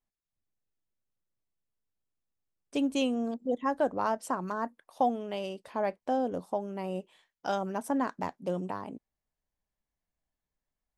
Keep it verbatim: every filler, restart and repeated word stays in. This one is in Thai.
จริงๆคือถ้าเกิดว่าสามารถคงในคาแรคเตอร์หรือคงในเอ่อลักษณะแบบเดิมได้